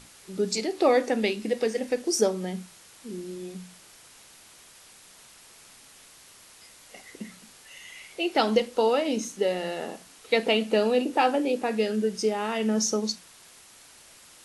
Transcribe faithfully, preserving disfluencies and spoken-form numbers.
do diretor também, que depois ele foi cuzão, né? E... Então, depois da... Porque até então ele tava ali pagando de, ai, ah, nós somos